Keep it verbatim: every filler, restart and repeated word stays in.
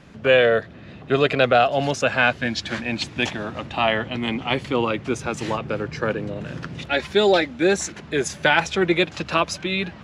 there, you're looking at about almost a half inch to an inch thicker of tire, and then I feel like this has a lot better treading on it. I feel like this is faster to get to top speed,